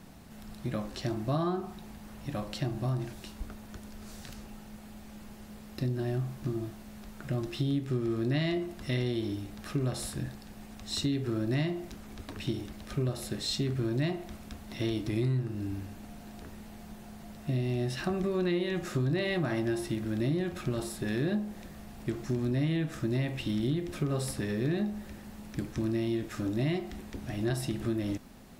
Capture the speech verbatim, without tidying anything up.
이렇게 한번, 이렇게 한번, 이렇게. 됐나요? 어. 그럼 B분의 A 플러스 C분의 B 플러스 C분의 A는 에, 삼분의 일 분의 마이너스 이분의 일 플러스 육분의 일 분의 B 플러스 육분의 일 분의 마이너스 이분의 일